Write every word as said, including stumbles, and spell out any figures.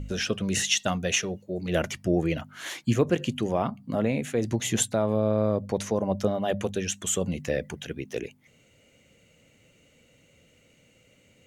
защото мисля, че там беше около милиард и половина. И въпреки това, нали, Facebook си остава платформата на най-платежоспособните потребители.